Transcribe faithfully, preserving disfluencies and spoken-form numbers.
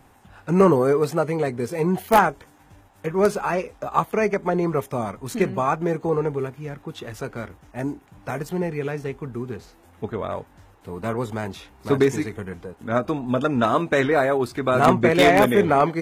No, no, it was nothing like this. In fact, it was I after I kept my name Raftaar. उसके hmm. बाद मेरे को उन्होंने बोला कि यार कुछ ऐसा कर. And that is when I realized I could do this. Okay, wow. So that was Manch. So basically, did that. हाँ तो मतलब नाम पहले आया उसके बाद नाम पहले आया फिर नाम के